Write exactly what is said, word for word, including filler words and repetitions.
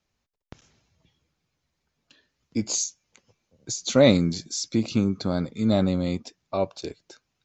It's strange speaking to an inanimate object.